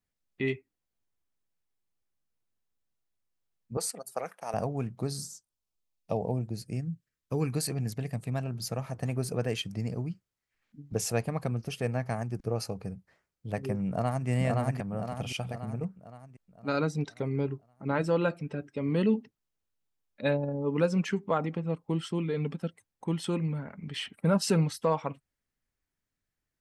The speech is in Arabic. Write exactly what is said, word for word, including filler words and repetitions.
ايه. بص، انا اتفرجت على اول جزء او اول جزئين. اول جزء بالنسبه لي كان فيه ملل بصراحه، تاني جزء بدأ يشدني قوي. بس بعد كده ما كملتوش لان انا كان عندي دراسه وكده. أيوة. لكن انا عندي نيه ان انا اكمله. انت ترشح لي اكمله؟ لا، لازم تكمله. انا عايز اقول لك انت هتكمله. آه ولازم تشوف بعديه بيتر كول سول، لان بيتر كول سول ما مش في نفس المستوى حرفيا.